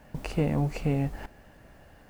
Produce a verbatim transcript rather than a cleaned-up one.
โอเคโอเค